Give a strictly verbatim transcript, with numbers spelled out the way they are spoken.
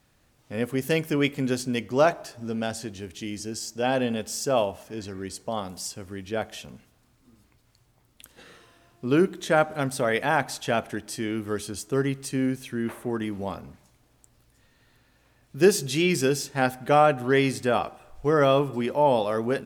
And if we think that we can just neglect the message of Jesus, that in itself is a response of rejection. Luke chap- I'm sorry, Acts chapter two, verses thirty-two through forty-one. This Jesus hath God raised up, whereof we all are witnesses.